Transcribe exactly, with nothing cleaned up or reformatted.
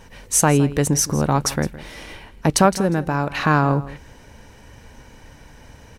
Said Business School at Oxford. I talked to them about how